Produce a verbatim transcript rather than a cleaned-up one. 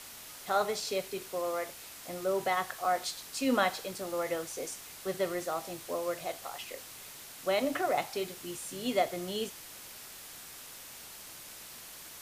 Pelvis shifted forward and low back arched too much into lordosis with the resulting forward head posture. When corrected, we see that the knees